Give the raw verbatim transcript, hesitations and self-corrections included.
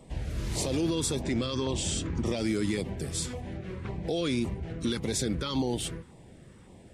Saludos, estimados radioyentes. Hoy le presentamos